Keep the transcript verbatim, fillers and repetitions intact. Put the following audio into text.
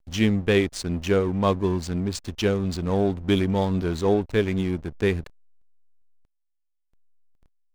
Jim Bates and Joe Muggles and Mister Jones and old Billy Maunders all telling you that they had